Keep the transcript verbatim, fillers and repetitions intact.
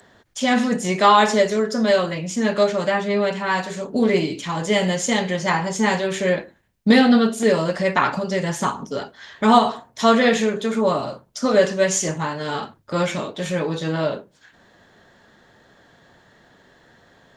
天赋极高，而且就是这么有灵性的歌手，但是因为他就是物理条件的限制下，他现在就是没有那么自由的可以把控自己的嗓子。然后陶喆也是，就是我特别特别喜欢的歌手，就是我觉得